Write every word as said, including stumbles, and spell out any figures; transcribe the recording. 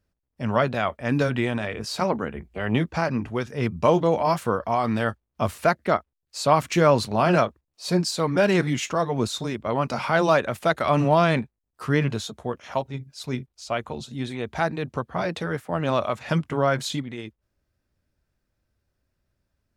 And right now, EndoDNA is celebrating their new patent with a BOGO offer on their Affeka soft gels lineup. Since so many of you struggle with sleep, I want to highlight Affeka Unwind, created to support healthy sleep cycles using a patented proprietary formula of hemp-derived C B D